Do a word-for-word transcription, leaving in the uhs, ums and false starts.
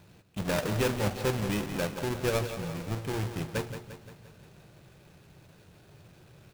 Il a également salué la coopération des autorités pakistanaise